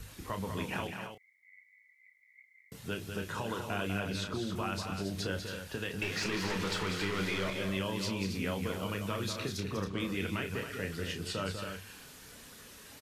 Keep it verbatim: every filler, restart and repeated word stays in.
probably help the the college, uh, you know, the school basketball to, to that next level between you and the and the Aussie and the Albert. I mean, those kids have got to be there to make that transition. So